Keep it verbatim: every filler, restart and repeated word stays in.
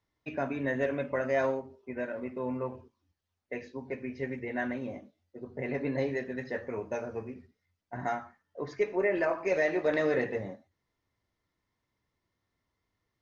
कभी नजर में पड़ गया हो किधर, अभी तो उन लोग टेक्स्ट बुक के पीछे भी देना नहीं है, तो पहले भी नहीं देते थे, चैप्टर होता था कभी, हाँ उसके पूरे लॉग के वैल्यू बने हुए रहते हैं।